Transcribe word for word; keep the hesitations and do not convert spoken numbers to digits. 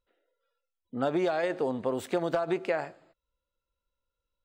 نبی آئے تو ان پر اس کے مطابق کیا ہے،